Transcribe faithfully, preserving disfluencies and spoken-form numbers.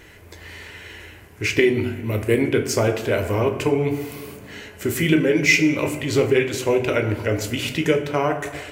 Wir stehen im Advent, der Zeit der Erwartung. Für viele Menschen auf dieser Welt ist heute ein ganz wichtiger Tag.